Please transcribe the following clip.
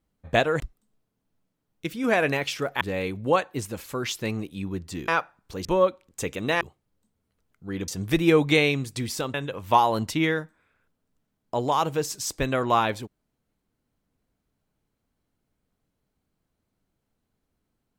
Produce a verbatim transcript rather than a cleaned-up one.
Better. If you had an extra day, what is the first thing that you would do? App, play a book, take a nap, read some video games, do something, volunteer. A lot of us spend our lives